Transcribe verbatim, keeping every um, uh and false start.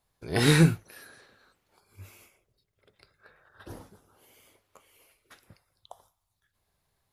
ね。